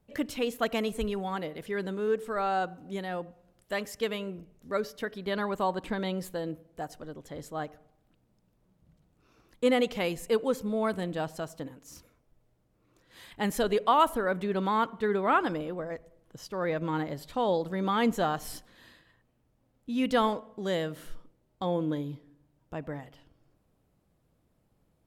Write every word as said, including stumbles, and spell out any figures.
It could taste like anything you wanted. If you're in the mood for a, you know, Thanksgiving roast turkey dinner with all the trimmings, then that's what it'll taste like. In any case, it was more than just sustenance. And so the author of Deuteronomy, where it, the story of manna is told, reminds us, you don't live only by bread.